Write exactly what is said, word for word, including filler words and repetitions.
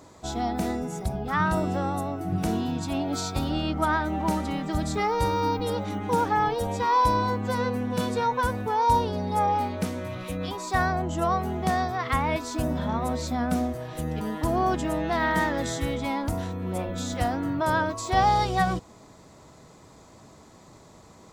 生怎样走，已经习惯不去阻止你，不好一阵子你就会回来。印象中的爱情好像停不住那个时间，为什么这样？